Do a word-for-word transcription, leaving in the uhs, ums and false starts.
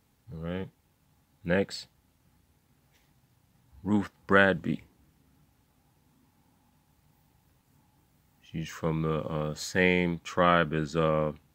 All right. Next, Ruth Bradby. She's from the uh, same tribe as uh,